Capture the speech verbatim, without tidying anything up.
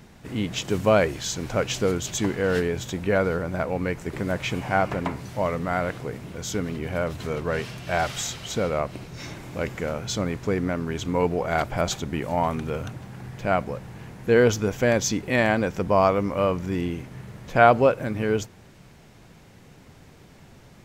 each device and touch those two areas together, and that will make the connection happen automatically, assuming you have the right apps set up. Like uh, Sony Play Memory's mobile app has to be on the tablet. There's the fancy N at the bottom of the tablet, and here's